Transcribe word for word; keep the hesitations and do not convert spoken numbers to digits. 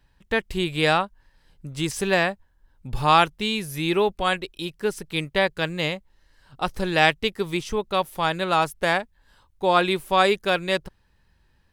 ढट्ठी गेआ जिसलै भारती zero point इक सकिंटै कन्नै एथलैटिक विश्व कप फाइनल आस्तै क्वालीफाई करने थ